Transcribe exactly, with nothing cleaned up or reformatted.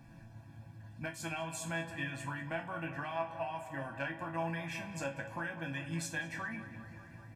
Next announcement is remember to drop off your diaper donations at the crib in the east entry.